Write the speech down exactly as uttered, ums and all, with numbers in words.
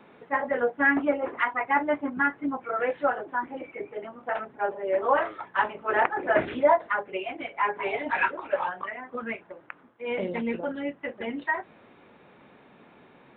de Los Ángeles, a sacarles el máximo provecho a los ángeles que tenemos a nuestro alrededor, a mejorar nuestras vidas, a creer en, a creer en Dios, ¿verdad, Andrea? Correcto. El teléfono es setenta